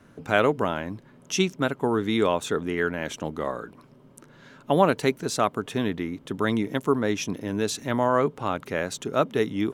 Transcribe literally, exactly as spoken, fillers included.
Pat O'Brien, Chief Medical Review Officer of the Air National Guard. I want to take this opportunity to bring you information in this M R O podcast to update you